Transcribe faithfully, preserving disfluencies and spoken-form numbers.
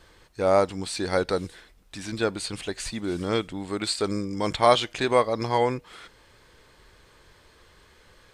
Ja, du musst sie halt dann, die sind ja ein bisschen flexibel, ne? Du würdest dann Montagekleber ranhauen.